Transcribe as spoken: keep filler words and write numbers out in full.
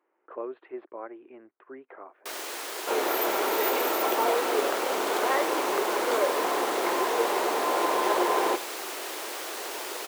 closed his body in three coffins.